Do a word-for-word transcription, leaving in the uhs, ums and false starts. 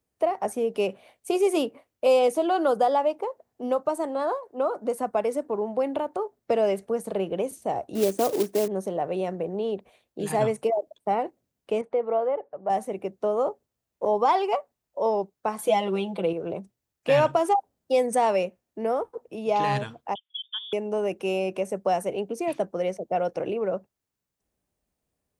Así de que, sí, sí, sí, eh, solo nos da la beca, no pasa nada, ¿no? Desaparece por un buen rato, pero después regresa. Y eso ustedes no se la veían venir. ¿Y Claro. sabes qué va a pasar? Que este brother va a hacer que todo o valga o pase algo increíble. ¿Qué va a Claro, pasar? ¿Quién sabe? ¿No? Y ya claro. viendo de qué, qué se puede hacer. Inclusive hasta podría sacar otro libro.